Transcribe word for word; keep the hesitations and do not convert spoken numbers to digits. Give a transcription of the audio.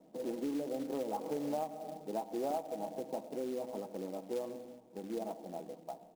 imprescindible dentro de la agenda de la ciudad en las fechas previas a la celebración del Día Nacional de España.